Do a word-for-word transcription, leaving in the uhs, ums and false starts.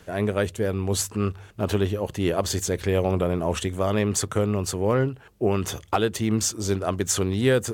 eingereicht werden mussten, natürlich auch die Absichtserklärung, dann den Aufstieg wahrnehmen zu können und zu wollen. Und alle Teams sind ambitioniert,